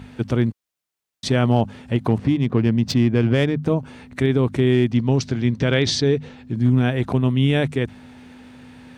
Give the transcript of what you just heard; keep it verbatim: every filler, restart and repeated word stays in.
trentino. Siamo ai confini con gli amici del Veneto, credo che dimostri l'interesse di una economia che